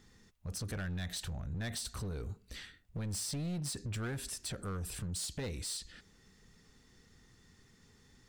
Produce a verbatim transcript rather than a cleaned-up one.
Let's look at our next one. Next clue. When seeds drift to Earth from space,